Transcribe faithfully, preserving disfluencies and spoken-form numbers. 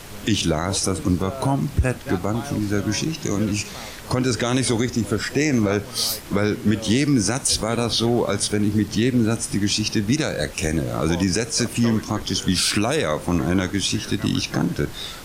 ich las das und war komplett gebannt von dieser Geschichte und ich konnte es gar nicht so richtig verstehen, weil, weil mit jedem Satz war das so, als wenn ich mit jedem Satz die Geschichte wiedererkenne. Also die Sätze fielen praktisch wie Schleier von einer Geschichte, die ich kannte.